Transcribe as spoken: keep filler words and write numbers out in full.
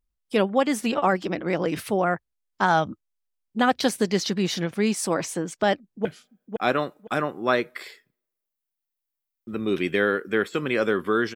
you know, what is the argument really for um, not just the distribution of resources, but what, what I don't I don't like the movie. There there are so many other versions